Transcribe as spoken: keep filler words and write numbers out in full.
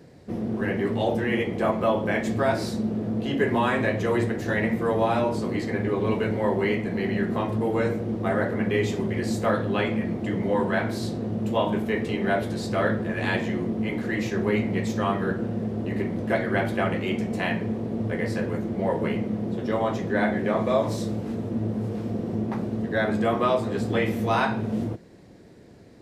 We're going to do alternating dumbbell bench press. Keep in mind that Joey's been training for a while, so he's going to do a little bit more weight than maybe you're comfortable with. My recommendation would be to start light and do more reps, twelve to fifteen reps to start, and as you increase your weight and get stronger, you can cut your reps down to eight to ten, like I said, with more weight. So Joe, why don't you grab your dumbbells? You grab his dumbbells and just lay flat.